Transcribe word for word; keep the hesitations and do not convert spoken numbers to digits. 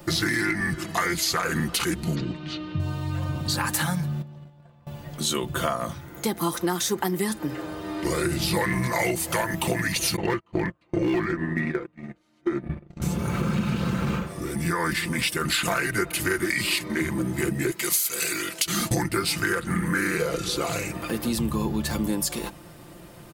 sehen als sein Tribut. Satan? Sokar. Der braucht Nachschub an Wirten. Bei Sonnenaufgang komme ich zurück und hole mir die fünf. Wenn ihr euch nicht entscheidet, werde ich nehmen, wer mir gefällt. Und es werden mehr sein. Bei diesem Goa'uld haben wir uns geirrt.